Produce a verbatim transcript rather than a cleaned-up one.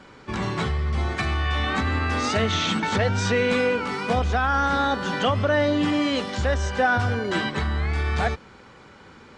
Seš přeci pořád dobrý křesťan.